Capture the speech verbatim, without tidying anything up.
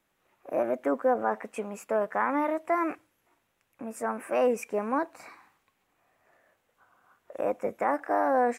Еве тука вака ќе ми стои камерата. Мислам фейс кемот. Ете така,